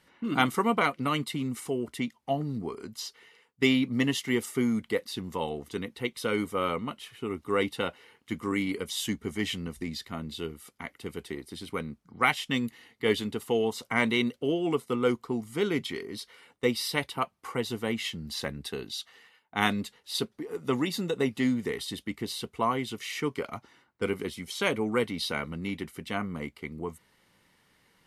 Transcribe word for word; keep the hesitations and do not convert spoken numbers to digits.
Hmm. And from about nineteen forty onwards, the Ministry of Food gets involved, and it takes over a much sort of greater degree of supervision of these kinds of activities. This is when rationing goes into force, and in all of the local villages, they set up preservation centres. And su- the reason that they do this is because supplies of sugar that have, as you've said already, Sam, are needed for jam making were